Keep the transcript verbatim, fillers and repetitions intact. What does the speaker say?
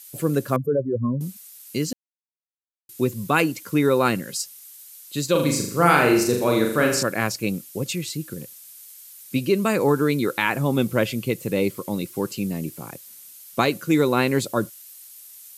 from the comfort of your home, is it? With Byte clear aligners. Just don't be surprised if all your friends start asking, what's your secret? Begin by ordering your at-home impression kit today for only fourteen ninety-five. Byte clear aligners are